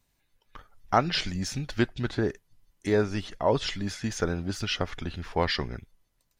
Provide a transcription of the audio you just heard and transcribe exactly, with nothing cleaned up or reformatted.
Anschließend widmete er sich ausschließlich seinen wissenschaftlichen Forschungen.